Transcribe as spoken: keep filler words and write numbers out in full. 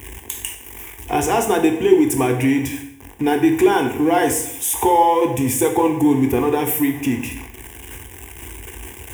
As Arsenal dey play with Madrid, na Declan Rice score di second goal with another free kick.